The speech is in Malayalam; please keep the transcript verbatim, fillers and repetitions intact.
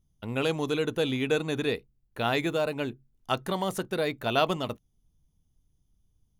തങ്ങളെ മുതലെടുത്ത ലീഡറിനെതിരെ കായികതാരങ്ങൾ അക്രമാസക്തരായി കലാപം നട